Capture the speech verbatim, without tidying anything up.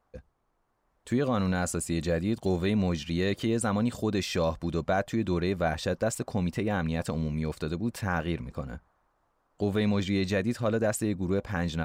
توی قانون اساسی جدید قوه مجریه که یه زمانی خود شاه بود و بعد توی دوره وحشت دست کمیته امنیت عمومی افتاده بود تغییر میکنه. قوه مجریه جدید حالا دست یه گروه پنج